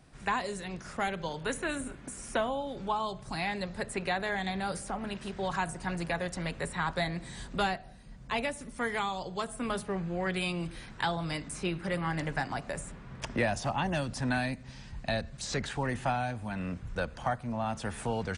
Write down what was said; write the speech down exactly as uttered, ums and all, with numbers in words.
That is incredible. This is so well planned and put together, and I know so many people had to come together to make this happen. But I guess for y'all, what's the most rewarding element to putting on an event like this? Yeah, so I know tonight at six forty-five, when the parking lots are full, there's